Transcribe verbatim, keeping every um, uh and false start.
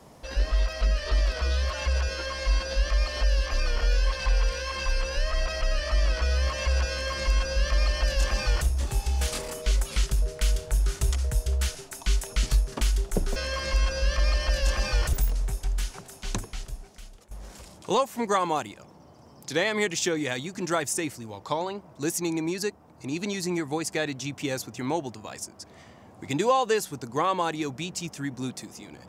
Hello from Grom Audio. Today I'm here to show you how you can drive safely while calling, listening to music, and even using your voice-guided G P S with your mobile devices. We can do all this with the Grom Audio B T three Bluetooth unit.